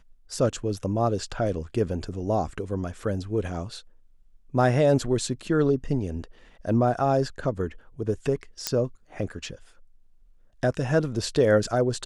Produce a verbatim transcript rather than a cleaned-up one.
Such was the modest title given to the loft over my friend's woodhouse. My hands were securely pinioned, and my eyes covered with a thick silk handkerchief. At the head of the stairs I was